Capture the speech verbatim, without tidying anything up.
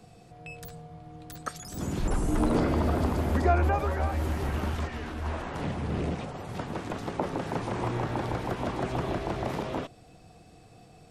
We got another guy!